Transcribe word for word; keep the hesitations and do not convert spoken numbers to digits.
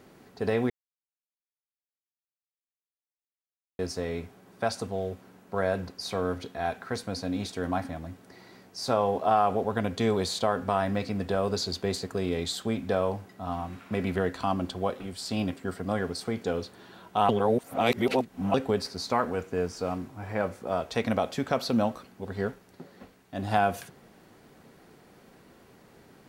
Today we is a festival bread served at Christmas and Easter in my family. So uh, what we're going to do is start by making the dough. This is basically a sweet dough, um, maybe very common to what you've seen if you're familiar with sweet doughs. Uh, liquids to start with is um, I have uh, taken about two cups of milk over here and have